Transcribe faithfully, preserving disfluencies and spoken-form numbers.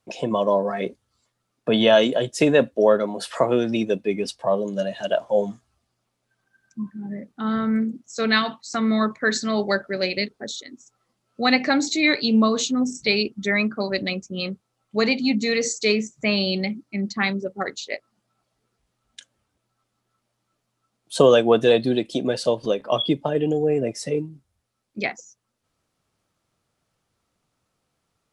came out all right. But yeah, I, I'd say that boredom was probably the biggest problem that I had at home. Got it. Um, so now some more personal work-related questions. When it comes to your emotional state during COVID nineteen, what did you do to stay sane in times of hardship? So like, what did I do to keep myself like occupied in a way, like sane? Yes.